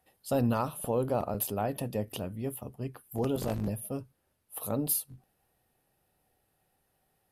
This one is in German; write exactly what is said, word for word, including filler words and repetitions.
Sein Nachfolger als Leiter der Klavierfabrik wurde sein Neffe Franz.